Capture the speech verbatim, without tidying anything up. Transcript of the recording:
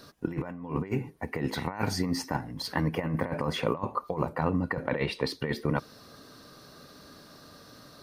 Li van molt bé aquells rars instants en què ha entrat el xaloc o la calma que apareix després d'una